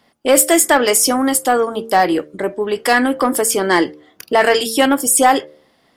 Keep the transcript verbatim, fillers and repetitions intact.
Esta estableció un estado unitario, republicano y confesional, la religión oficial